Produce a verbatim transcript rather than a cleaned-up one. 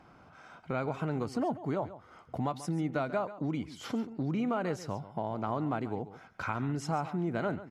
라고 하는 것은 없고요. 고맙습니다가 우리, 순 우리말에서 어, 나온 말이고 감사합니다는